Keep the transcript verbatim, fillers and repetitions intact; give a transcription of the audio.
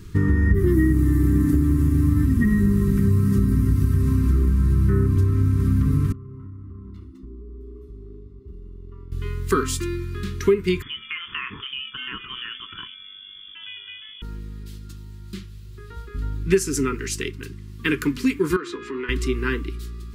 First, Twin Peaks. This is an understatement, and a complete reversal from nineteen ninety.